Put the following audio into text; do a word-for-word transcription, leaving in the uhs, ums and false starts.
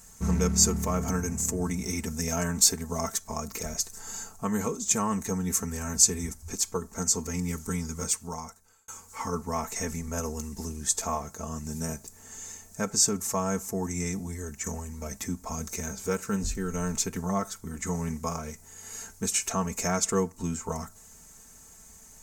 Welcome to episode five hundred forty-eight of the Iron City Rocks podcast. I'm your host, John, coming to you from the Iron City of Pittsburgh, Pennsylvania, bringing the best rock, hard rock, heavy metal, and blues talk on the net. Episode five forty-eight, we are joined by two podcast veterans here at Iron City Rocks. We are joined by Mister Tommy Castro, blues rock